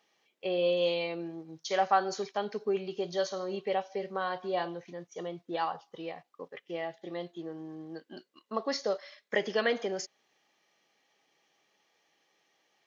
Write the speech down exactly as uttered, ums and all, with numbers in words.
e mm, ce la fanno soltanto quelli che già sono iperaffermati e hanno finanziamenti altri, ecco, perché altrimenti non... non- Ma questo praticamente non...